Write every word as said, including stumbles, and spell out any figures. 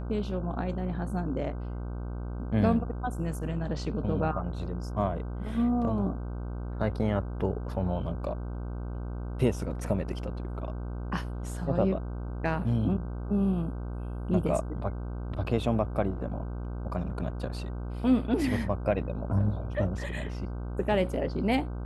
継承も間に挟んで、頑張りますね、うん、それなら仕事が。こんな感じです。はい。最近やっとそのなんかペースがつかめてきたというか。あ、そういうか。うん。うん。いいですね。バ, バケーションばっかりでもお金なくなっちゃうし、うんうん、仕事ばっかりでも楽しくないし。疲れちゃうしね。